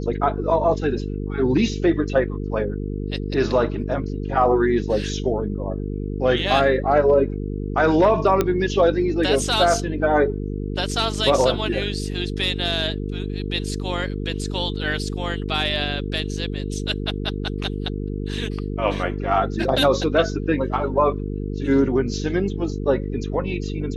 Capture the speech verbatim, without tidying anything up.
Like I, I'll, I'll tell you this: my least favorite type of player is like an empty calories, like scoring guard. Like yeah. I, I like, I love Donovan Mitchell. I think he's like that a sounds, fascinating guy. That sounds like but, someone like, yeah. who's who's been uh been score been scolded or scorned by uh Ben Simmons. Oh my God, dude! I know. So that's the thing. Like I love, dude. When Simmons was like in twenty eighteen and